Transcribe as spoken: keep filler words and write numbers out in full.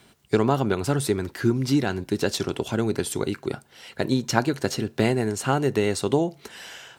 요로마가 명사로 쓰이면 금지라는 뜻 자체로도 활용이 될 수가 있고요. 그러니까 이 자격 자체를 ban에는 사안에 대해서도